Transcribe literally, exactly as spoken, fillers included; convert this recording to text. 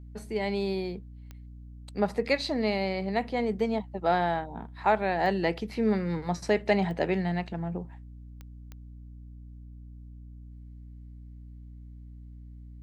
بس يعني ما افتكرش ان هناك يعني الدنيا هتبقى حر اقل. اكيد في م- مصايب تانية هتقابلنا هناك لما نروح.